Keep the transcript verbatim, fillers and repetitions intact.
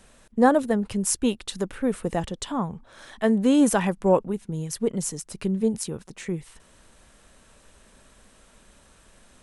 None of them can speak to the proof without a tongue, and these I have brought with me as witnesses to convince you of the truth.